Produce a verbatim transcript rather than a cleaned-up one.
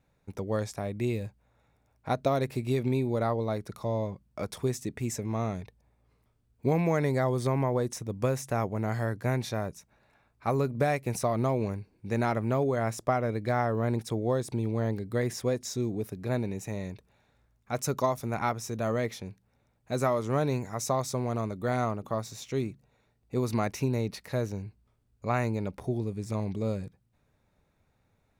the worst idea. I thought it could give me what I would like to call a twisted peace of mind. One morning I was on my way to the bus stop when I heard gunshots. I looked back and saw no one. Then out of nowhere I spotted a guy running towards me wearing a gray sweatsuit with a gun in his hand. I took off in the opposite direction. As I was running, I saw someone on the ground across the street. It was my teenage cousin, lying in a pool of his own blood.